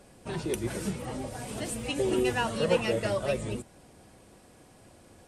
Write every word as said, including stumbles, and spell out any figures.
Just thinking about eating a goat makes me